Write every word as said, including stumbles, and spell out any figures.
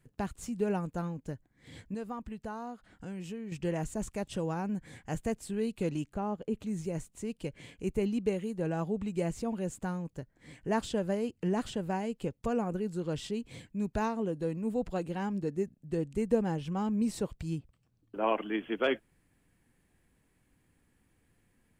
partie de l'entente. Neuf ans plus tard, un juge de la Saskatchewan a statué que les corps ecclésiastiques étaient libérés de leurs obligations restantes. L'archevêque, l'archevêque Paul-André Durocher nous parle d'un nouveau programme de, dé, de dédommagement mis sur pied. Alors, les évêques